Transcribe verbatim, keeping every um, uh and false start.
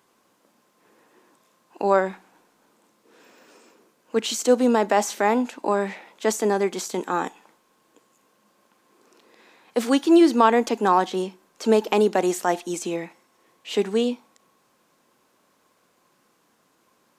Or would she still be my best friend, or just another distant aunt? If we can use modern technology to make anybody's life easier, should we?